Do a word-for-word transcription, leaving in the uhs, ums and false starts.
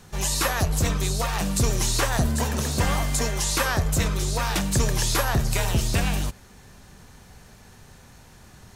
Two shot, tell me why. Two shot, two shot, tell me why. Two shot, goddamn.